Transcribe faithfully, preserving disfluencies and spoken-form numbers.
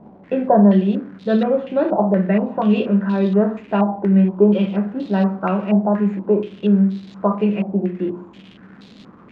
Internally, the management of the bank strongly encourages staff to maintain an active lifestyle and participate in sporting activities.